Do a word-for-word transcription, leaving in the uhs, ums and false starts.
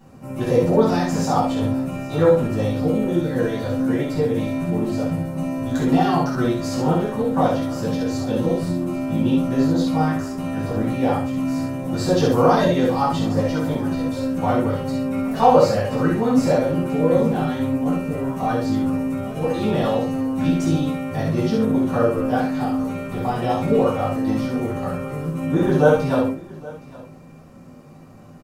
With a fourth axis option, it opens a whole new area of creativity for yourself. You can now create cylindrical projects such as spindles, unique business plaques, and three D objects. With such a variety of options at your fingertips, why wait? Call us at three one seven, four oh nine, one four five zero or email b t at digital woodcarver dot com to find out more about the Digital Woodcarver. We would love to help you.